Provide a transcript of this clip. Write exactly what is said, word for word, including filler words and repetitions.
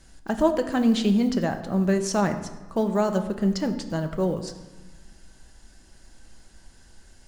I thought the cunning she hinted at on both sides called rather for contempt than applause.